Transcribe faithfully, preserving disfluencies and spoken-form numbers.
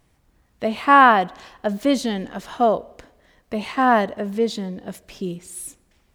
They had a vision of hope. They had a vision of peace.